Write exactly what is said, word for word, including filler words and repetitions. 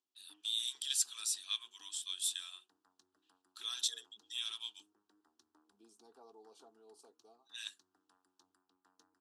Bir İngiliz klasiği abi bu Rolls Royce ya. Kraliçenin bindiği araba bu. Biz ne kadar ulaşamıyor olsak da.